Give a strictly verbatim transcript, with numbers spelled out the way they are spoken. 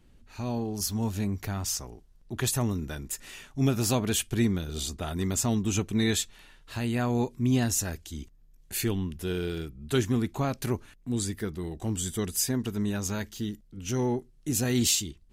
Howl's Moving Castle, O Castelo Andante, uma das obras-primas da animação do japonês Hayao Miyazaki. Filme de dois mil e quatro, música do compositor de sempre de Miyazaki, Joe Hisaishi.